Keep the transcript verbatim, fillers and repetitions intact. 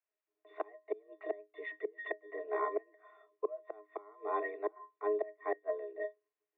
Seitdem trägt die Spielstätte den Namen Ursa Farm Arena an der Kaiserlinde.